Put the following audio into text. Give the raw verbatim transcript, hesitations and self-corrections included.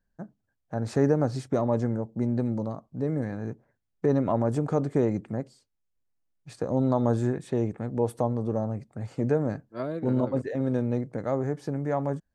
Ha? Yani şey demez, hiçbir amacım yok, bindim buna demiyor yani. Benim amacım Kadıköy'e gitmek. İşte onun amacı şeye gitmek, Bostanlı durağına gitmek değil mi? Aynen Bunun abi. amacı Eminönü'ne gitmek. Abi hepsinin bir amacı